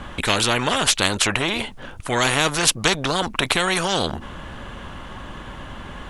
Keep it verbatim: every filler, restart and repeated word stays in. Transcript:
"Because I must," answered he, "for I have this big lump to carry home."